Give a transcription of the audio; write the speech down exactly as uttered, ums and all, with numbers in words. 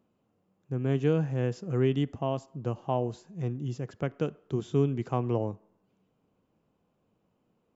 the measure has already passed the House and is expected to soon become law